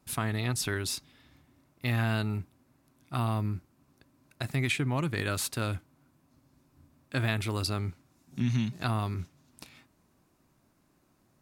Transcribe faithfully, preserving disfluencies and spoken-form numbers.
financiers. And um, I think it should motivate us to evangelism. Mm-hmm. Um,